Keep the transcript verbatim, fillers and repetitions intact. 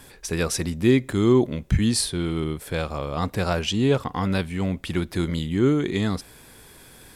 C'est-à-dire, c'est l'idée qu'on puisse faire interagir un avion piloté au milieu et un